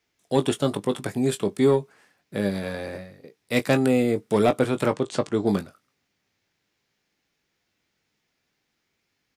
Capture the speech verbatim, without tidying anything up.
όντως ήταν το πρώτο παιχνίδι στο οποίο ε, έκανε πολλά περισσότερα από ό,τι στα προηγούμενα.